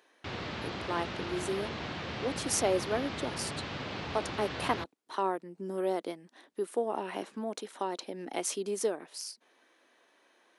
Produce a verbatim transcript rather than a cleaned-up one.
replied the vizier. "What you say is very just, but I cannot pardon Noureddin before I have mortified him as he deserves."